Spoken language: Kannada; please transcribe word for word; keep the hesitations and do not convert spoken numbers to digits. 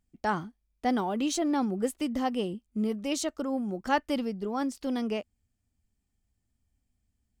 ನಟ ತನ್ ಆಡಿಷನ್‌ನ ಮುಗಿಸ್ತಿದ್ಹಾಗೆ ನಿರ್ದೇಶಕ್ರು ಮುಖ ತಿರುವಿದ್ರು ಅನ್ಸ್ತು ನಂಗೆ.